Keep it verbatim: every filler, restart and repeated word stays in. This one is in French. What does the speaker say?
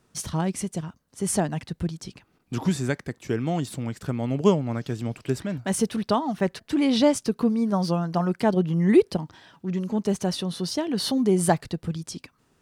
et cetera. C'est ça un acte politique. Du coup, ces actes actuellement, ils sont extrêmement nombreux, on en a quasiment toutes les semaines. Bah, c'est tout le temps, en fait. Tous les gestes commis dans, un, dans le cadre d'une lutte ou d'une contestation sociale sont des actes politiques.